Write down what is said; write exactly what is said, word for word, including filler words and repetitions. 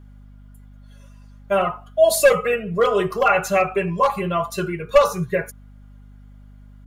And I've also been really glad to have been lucky enough to be the person who gets